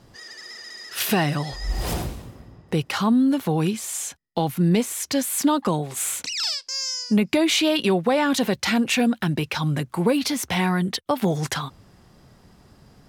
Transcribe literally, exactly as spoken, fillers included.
Fail. Become the voice of Mister Snuggles. Negotiate your way out of a tantrum and become the greatest parent of all time.